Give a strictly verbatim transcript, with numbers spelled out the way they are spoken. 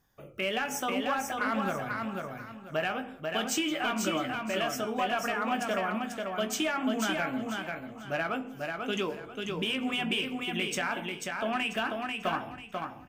पहला शुरुआत आम करवानी आम करवानी बराबर પછી જ આમ કરવાનું પહેલા શરૂઆત આપણે આમ જ કરવાનું પછી આમ ગુણાકાર ગુણાકાર બરાબર બરાબર તો જો તો જો બે ગુણ્યા બે એટલે ચાર એટલે ચાર ત્રણ એકા ત્રણ ત્રણ